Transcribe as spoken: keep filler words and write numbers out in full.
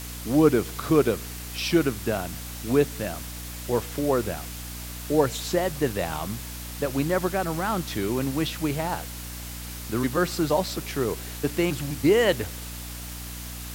would have, could have, should have done with them or for them, or said to them that we never got around to and wish we had. The reverse is also true. The things we did